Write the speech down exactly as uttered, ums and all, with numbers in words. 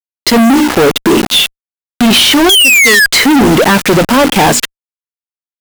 to Newport Beach. Be sure to stay tuned after the podcast